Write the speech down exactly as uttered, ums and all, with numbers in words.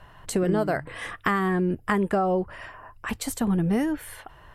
to another, um, and go, I just don't want to move.